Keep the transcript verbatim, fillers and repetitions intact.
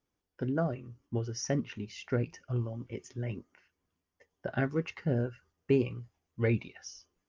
The line was essentially straight along its length, the average curve being radius.